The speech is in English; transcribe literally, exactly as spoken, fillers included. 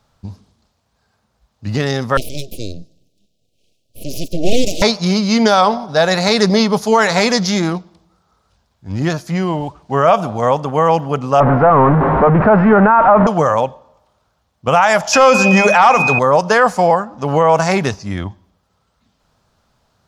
Beginning in verse eighteen. If the world hate ye, you know that it hated me before it hated you. And if you were of the world, the world would love his own. But because you are not of the world, but I have chosen you out of the world, therefore the world hateth you.